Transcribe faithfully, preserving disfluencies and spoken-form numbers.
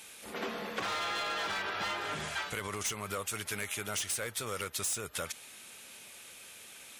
Preporučujemo da otvorite neki od naših sajtova r t s tačka